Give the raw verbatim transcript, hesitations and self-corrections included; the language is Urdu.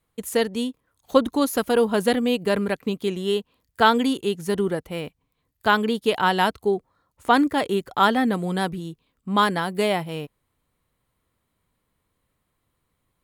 سردی خود کو سفر و حضر میں گرم رکھنے کے لیے کانگڑی ایک ضرورت ہے کانگڑی کے آلات کو فن کا ایک اعلی نمونہ بھی مانا گیا ہے ۔